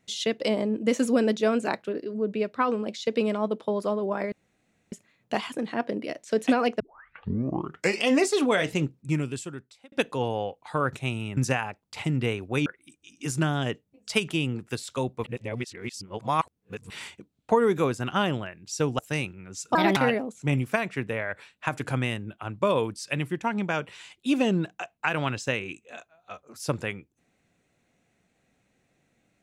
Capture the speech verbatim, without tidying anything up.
ship in. This is when the Jones Act w- would be a problem, like shipping in all the poles, all the wires. That hasn't happened yet. So it's not like the... And this is where I think, you know, the sort of typical Hurricanes Act ten-day waiver is not taking the scope of it. Puerto Rico is an island, so things that are not manufactured there have to come in on boats. And if you're talking about even, I don't want to say uh, something